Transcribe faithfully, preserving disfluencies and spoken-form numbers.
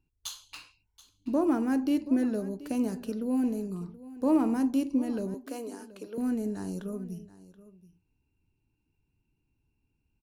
Boma madit me lobo Kenya kilwongo ni ngo? Boma madit me lobo Kenya kilwongo ni Nairobi.